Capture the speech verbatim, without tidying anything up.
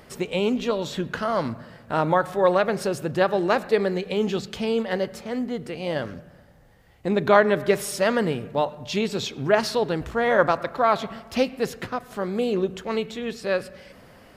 It's the angels who come. Uh, Mark four eleven says, the devil left him and the angels came and attended to him. In the Garden of Gethsemane, while Jesus wrestled in prayer about the cross, take this cup from me, Luke twenty-two says,